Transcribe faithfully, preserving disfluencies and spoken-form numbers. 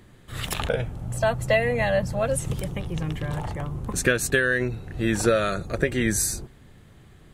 Hey. Stop staring at us. What is he? I think he's on drugs, y'all. This guy's staring. He's, uh, I think he's